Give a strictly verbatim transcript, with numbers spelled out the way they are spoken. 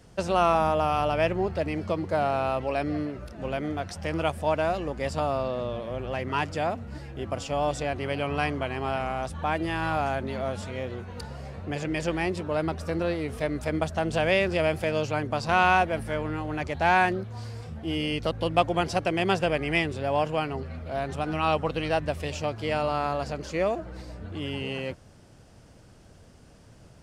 La, la, la Vermut tenim com que volem, volem extendre fora el que és el, la imatge i per això o sigui, a nivell online venem a Espanya, a, o sigui, més, més o menys volem extendre i fem, fem bastants events, ja vam fer dos l'any passat, vam fer un, un aquest any i tot, tot va començar també amb esdeveniments. Llavors bueno, ens van donar l'oportunitat de fer això aquí a l'Ascensió i